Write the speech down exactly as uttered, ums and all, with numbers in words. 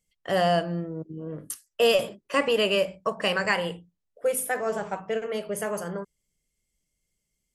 Ehm, e capire che, ok, magari questa cosa fa per me, questa cosa non